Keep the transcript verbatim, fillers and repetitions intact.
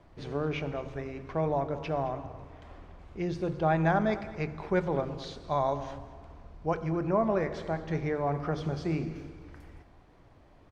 version of the prologue of John is the dynamic equivalence of what you would normally expect to hear on Christmas Eve.